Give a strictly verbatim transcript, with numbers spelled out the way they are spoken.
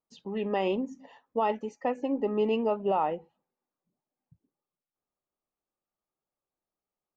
remains while discussing the meaning of life.